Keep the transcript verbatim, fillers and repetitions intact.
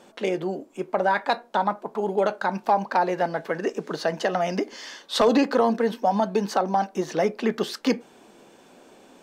లేదు. ఇప్పటిదాకా తన టూర్ కూడా కన్ఫర్మ్ కాలేదన్నటువంటిది ఇప్పుడు సంచలనమైంది. Saudi crown prince Mohammed bin Salman is likely to skip